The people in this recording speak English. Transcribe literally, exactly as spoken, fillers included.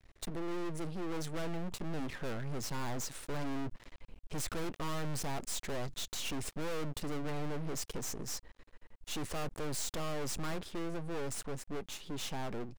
to believe that he was running to meet her, his eyes aflame, his great arms outstretched. She thrilled to the rain of his kisses. She thought those stars might hear the voice with which he shouted,